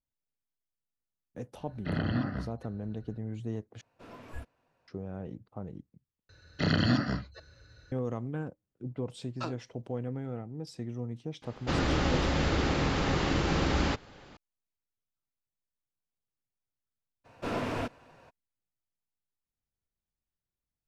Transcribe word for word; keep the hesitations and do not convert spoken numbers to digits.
E tabii yani abi zaten memleketin yüzde yetmiş şu ya hani öğrenme dört sekiz yaş top oynamayı öğrenme sekiz on iki yaş takıma seçilmeyi öğrenme.